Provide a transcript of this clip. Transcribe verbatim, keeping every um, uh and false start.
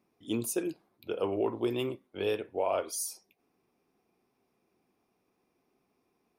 Incel, the award-winning Where Wars?